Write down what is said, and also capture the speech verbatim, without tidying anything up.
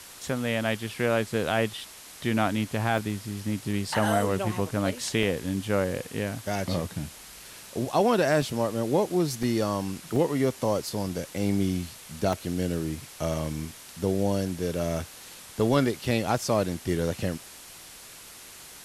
recently, and I just realized that I just do not need to have these. These need to be somewhere oh, where people can like see it and enjoy it. Yeah. Gotcha. Oh, okay. I wanted to ask you, Mark, man, what was the um, what were your thoughts on the Amy documentary? Um, the one that uh, the one that came. I saw it in theaters. I can't.